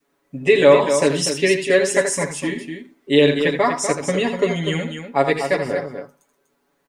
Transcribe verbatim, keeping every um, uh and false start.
Dès lors, sa vie spirituelle s'accentue et elle prépare sa première communion avec ferveur.